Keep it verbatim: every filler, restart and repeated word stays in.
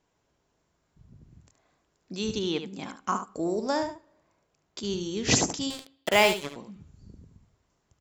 деревня акула киришский район